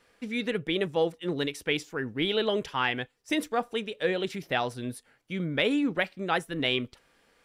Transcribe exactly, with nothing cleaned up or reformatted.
of you that have been involved in the Linux space for a really long time, since roughly the early two thousands, you may recognize the name